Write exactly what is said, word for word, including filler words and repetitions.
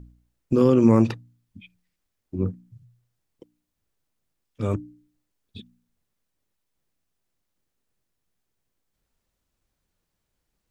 Doğru, mantıklı. Ha,